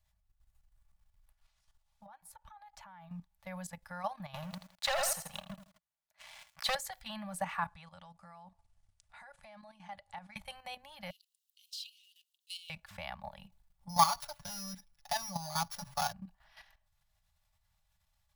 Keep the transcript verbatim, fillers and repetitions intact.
Once upon a time, there was a girl named Josephine. Josephine was a happy little girl. Her family had everything they needed, and she had a big family, lots of food, and lots of fun.